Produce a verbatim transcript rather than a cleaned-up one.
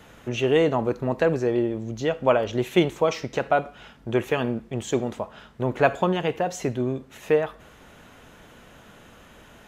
Je dirais, dans votre mental, vous allez vous dire, voilà, je l'ai fait une fois, je suis capable de le faire une, une seconde fois. Donc, la première étape, c'est de faire